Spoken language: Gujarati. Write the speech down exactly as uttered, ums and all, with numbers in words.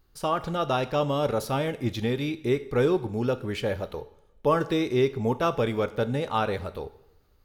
સાઠના દાયકામાં રસાયણ ઇજનેરી એક પ્રયોગમૂલક વિષય હતો, પણ તે એક મોટા પરિવર્તનને આરે હતો.